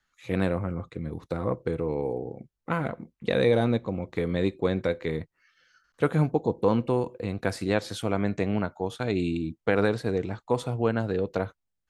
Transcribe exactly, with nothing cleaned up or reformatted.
géneros en los que me gustaba, pero ah, ya de grande como que me di cuenta que creo que es un poco tonto encasillarse solamente en una cosa y perderse de las cosas buenas de otras,